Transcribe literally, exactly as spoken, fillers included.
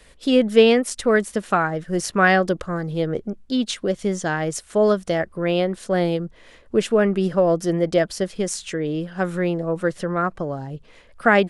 He advanced towards the five, who smiled upon him, each with his eyes full of that grand flame which one beholds in the depths of history hovering over Thermopylae, cried